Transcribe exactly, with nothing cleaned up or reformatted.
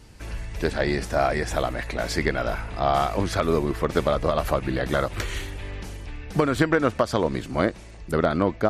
Entonces ahí está, ahí está la mezcla. Así que nada, uh, un saludo muy fuerte para toda la familia, claro. Bueno, siempre nos pasa lo mismo, ¿eh? De verdad, no,